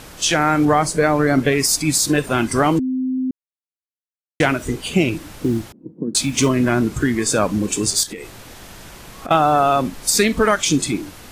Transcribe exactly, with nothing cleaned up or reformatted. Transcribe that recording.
John Ross Valerie on bass, Steve Smith on drums, Jonathan Cain, who, of course, he joined on the previous album, which was Escape. Um, same production team.